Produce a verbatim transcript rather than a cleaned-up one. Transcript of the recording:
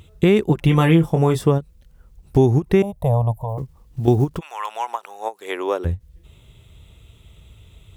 এই অতিমাৰীৰ সময়ছোৱাত বহুতেই তেওঁলোকৰ বহুতো মৰমৰ মানুহক হেৰুৱালে।